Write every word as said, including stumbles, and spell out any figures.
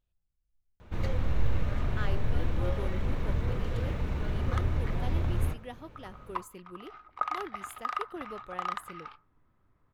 আই P অ'ত মোৰ বন্ধুৰ কোম্পানীটোৱে ইমান সোনকালে বেছি গ্ৰাহক লাভ কৰিছিল বুলি মই বিশ্বাসেই কৰিব পৰা নাছিলোঁ।